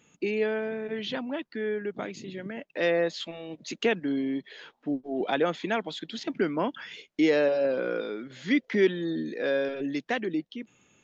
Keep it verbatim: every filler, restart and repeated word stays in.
Et euh, j'aimerais que le Paris Saint-Germain ait son ticket de, pour aller en finale parce que tout simplement, et, euh, vu que euh, l'état de l'équipe